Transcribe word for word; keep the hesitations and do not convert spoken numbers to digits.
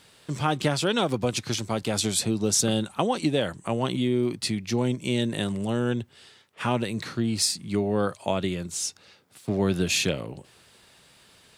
podcaster. I know I have a bunch of Christian podcasters who listen. I want you there. I want you to join in and learn how to increase your audience for the show.